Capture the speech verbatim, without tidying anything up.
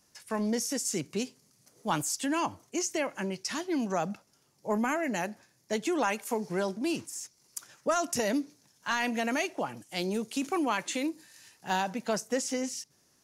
from Mississippi wants to know, is there an Italian rub or marinade that you like for grilled meats? Well, Tim, I'm gonna make one, and you keep on watching uh, because this is